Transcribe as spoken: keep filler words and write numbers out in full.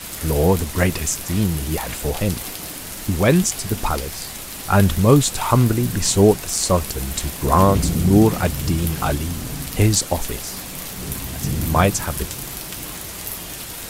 nor the great esteem he had for him. He went to the palace, and most humbly besought the Sultan to grant Nur ad-Din Ali his office, that he might have it.